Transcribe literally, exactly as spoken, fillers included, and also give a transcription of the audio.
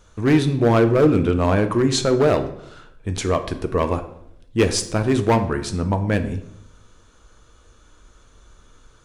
The reason why Roland and I agree so well, interrupted the brother. Yes, that is one reason among many.